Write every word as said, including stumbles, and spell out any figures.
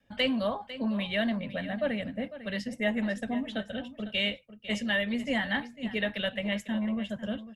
tengo un millón en mi cuenta corriente, por eso estoy haciendo esto con vosotros, porque es una de mis dianas y quiero que lo tengáis también vosotros.